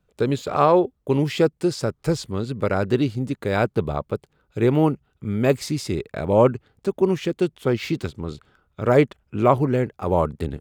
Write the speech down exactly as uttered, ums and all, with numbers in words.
تٔمِس آو کنۄہ شیتھ تہٕ ستَستتھَ منٛز برادری ہٕنٛدِ قیادتہٕ باپتھ ریمون میگسیسے ایوارڈ تہٕ کنۄہ شیتھ تہٕ ژُشیٖتھ منٛز رائٹ لاہولیہُڈ ایوارڈ دِنہٕ۔